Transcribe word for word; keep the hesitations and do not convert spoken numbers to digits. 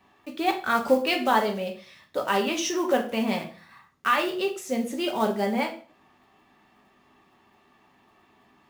ठीक है, आंखों के बारे में। तो आइए शुरू करते हैं। आई एक सेंसरी ऑर्गन है